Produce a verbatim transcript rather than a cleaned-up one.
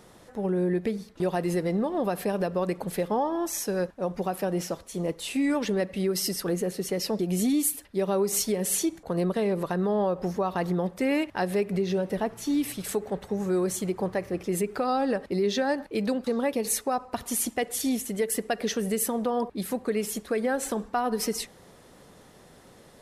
pour le, le pays. Il y aura des événements, on va faire d'abord des conférences, euh, on pourra faire des sorties nature, je vais m'appuyer aussi sur les associations qui existent. Il y aura aussi un site qu'on aimerait vraiment pouvoir alimenter avec des jeux interactifs. Il faut qu'on trouve aussi des contacts avec les écoles et les jeunes. Et donc j'aimerais qu'elle soit participative, c'est-à-dire que c'est pas quelque chose de descendant. Il faut que les citoyens s'emparent de ces sujets.